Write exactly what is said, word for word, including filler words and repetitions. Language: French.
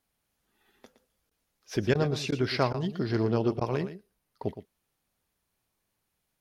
C'est bien à monsieur de Charny que j'ai l'honneur de parler ?